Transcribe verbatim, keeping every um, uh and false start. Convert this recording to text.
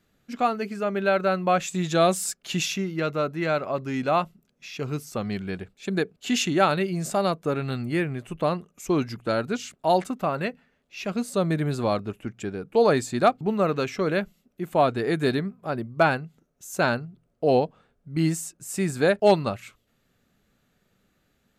Çocuk halindeki zamirlerden başlayacağız. Kişi ya da diğer adıyla şahıs zamirleri. Şimdi kişi yani insan adlarının yerini tutan sözcüklerdir. altı tane şahıs zamirimiz vardır Türkçe'de. Dolayısıyla bunları da şöyle ifade edelim. Hani ben, sen, o, biz, siz ve onlar.